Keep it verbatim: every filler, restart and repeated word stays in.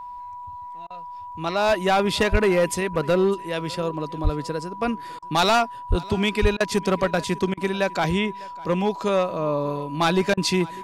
मला या विषयाकडे यायचे, बदल या विषयावर मला तुम्हाला विचारायचं, पण मला तुम्ही केलेल्या चित्रपटाची, तुम्ही केलेल्या काही प्रमुख मालिकांची